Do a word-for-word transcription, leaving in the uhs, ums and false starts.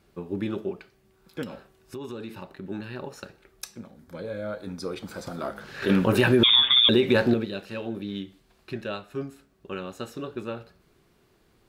Rubinrot. Genau. So soll die Farbgebung nachher auch sein. Genau, weil er ja in solchen Fässern lag. In und wir haben überlegt, wir hatten glaube ich Erklärungen wie Kinter fünf oder was hast du noch gesagt?